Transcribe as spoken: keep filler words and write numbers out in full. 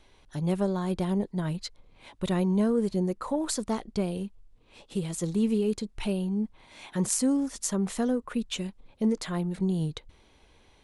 I never lie down at night, but I know that in the course of that day he has alleviated pain and soothed some fellow creature in the time of need.